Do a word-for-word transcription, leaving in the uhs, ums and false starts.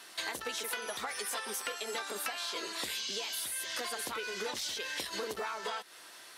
I speak shit from the heart, it's like I'm spitting a confession. Yes, cause I'm talking real shit. When rah rah